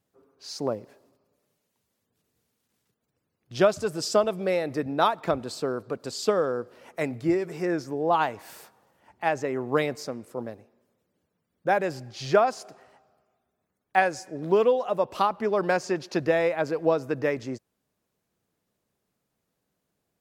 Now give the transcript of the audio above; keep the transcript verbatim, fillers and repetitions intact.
slave. Just as the Son of Man did not come to serve, but to serve and give his life as a ransom for many. That is just as little of a popular message today as it was the day Jesus.